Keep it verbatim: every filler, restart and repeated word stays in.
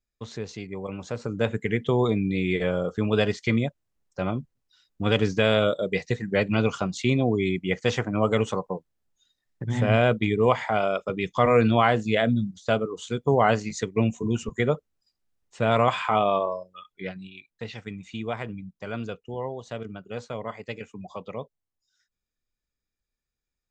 بص يا سيدي، هو المسلسل ده فكرته ان آه، في مدرس كيمياء. تمام. المدرس ده بيحتفل بعيد ميلاده الخمسين وبيكتشف ان هو جاله سرطان. تمام. فبيروح آه، فبيقرر ان هو عايز يأمن مستقبل اسرته وعايز يسيب لهم فلوس وكده. فراح آه، يعني اكتشف ان في واحد من التلامذه بتوعه ساب المدرسه وراح يتاجر في المخدرات.